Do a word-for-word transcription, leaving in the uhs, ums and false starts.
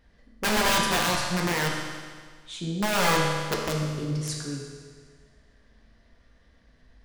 When the light went out of her mouth, she yawned but then indiscreet.